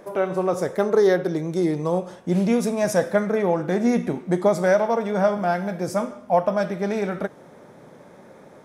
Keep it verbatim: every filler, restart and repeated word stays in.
turns on a secondary at link inducing a secondary voltage E two, because wherever you have magnetism, automatically electric